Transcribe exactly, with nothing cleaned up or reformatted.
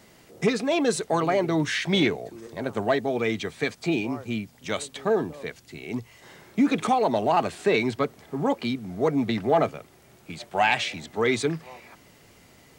His name is Orlando Schmiel, and at the ripe old age of fifteen, he just turned fifteen. You could call him a lot of things, but Rookie wouldn't be one of them. He's brash, he's brazen.